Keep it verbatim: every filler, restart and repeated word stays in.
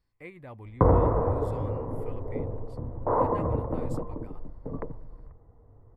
A W L Luzon, Philippines. Tanda ko na tayo sa pag